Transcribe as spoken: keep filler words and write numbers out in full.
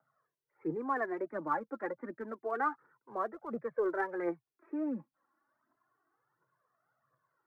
சினிமால நடிக்க வாய்ப்பு கிடைச்சிருக்குன்னு போனா மது குடிக்க சொல்றாங்களே.